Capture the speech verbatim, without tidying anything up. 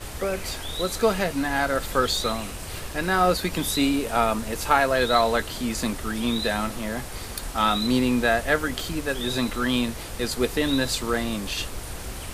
But let's go ahead and add our first zone. And now, as we can see, um, it's highlighted all our keys in green down here, um, meaning that every key that is in green is within this range.